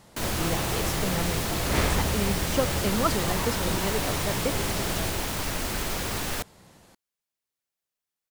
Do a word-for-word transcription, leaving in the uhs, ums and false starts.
Mira, es fundamental. O sea, el shock emocional que eso debería de causarte